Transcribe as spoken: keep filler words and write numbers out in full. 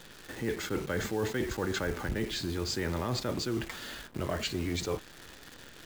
eight foot by four feet, forty-five pound each, as you'll see in the last episode, and I've actually used up